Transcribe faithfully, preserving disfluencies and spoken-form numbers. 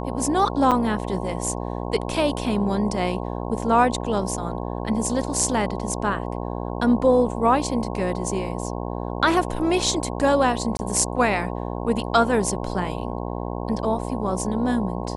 It was not long after this that Kay came one day with large gloves on and his little sled at his back, and bawled right into Gerda's ears, "I have permission to go out into the square where the others are playing," and off he was in a moment.